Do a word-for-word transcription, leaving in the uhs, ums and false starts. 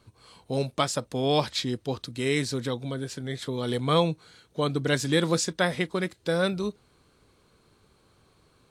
ou um passaporte português ou de alguma descendente ou alemão, quando brasileiro, você está reconectando